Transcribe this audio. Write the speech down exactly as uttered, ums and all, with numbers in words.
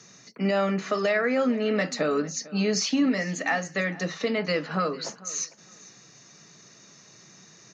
Known filarial nematodes use humans as their definitive hosts.